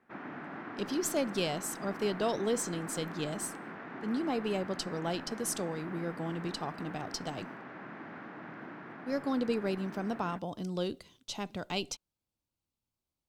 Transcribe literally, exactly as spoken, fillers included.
If you said yes, or if the adult listening said yes, then you may be able to relate to the story we are going to be talking about today. We are going to be reading from the Bible in Luke chapter eighteen.